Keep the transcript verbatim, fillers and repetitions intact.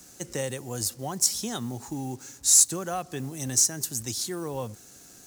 That it was once him who stood up and, in a sense, was the hero of